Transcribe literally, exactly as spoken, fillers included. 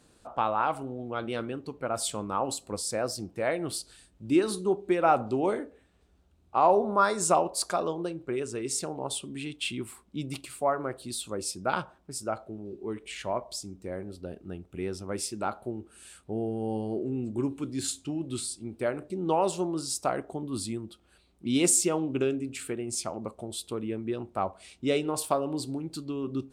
a palavra, um alinhamento operacional, os processos internos, desde o operador ao mais alto escalão da empresa. Esse é o nosso objetivo. E de que forma que isso vai se dar? Vai se dar com workshops internos da, na empresa, vai se dar com o, um grupo de estudos interno que nós vamos estar conduzindo. E esse é um grande diferencial da consultoria ambiental. E aí nós falamos muito do, do